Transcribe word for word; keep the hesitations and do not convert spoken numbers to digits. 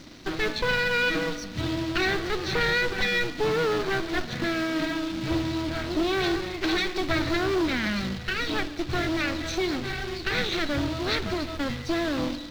Too. I had a wonderful day.